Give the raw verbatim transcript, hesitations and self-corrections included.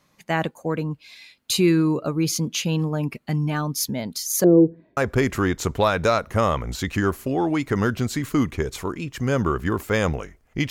that according to a recent Chainlink announcement. So my patriot supply dot com and secure four-week emergency food kits for each member of your family. Each